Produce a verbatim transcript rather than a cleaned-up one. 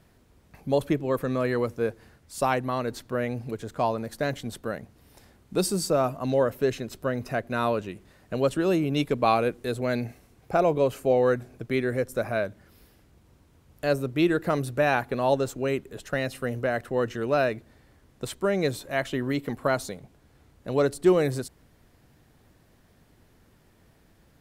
Most people are familiar with the side-mounted spring, which is called an extension spring. This is a, a more efficient spring technology. And what's really unique about it is when pedal goes forward, the beater hits the head. As the beater comes back and all this weight is transferring back towards your leg, the spring is actually recompressing. And what it's doing is it's